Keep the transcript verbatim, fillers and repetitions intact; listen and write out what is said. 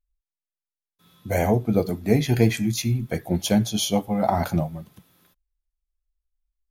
Wij hopen dat ook deze resolutie bij consensus zal worden aangenomen.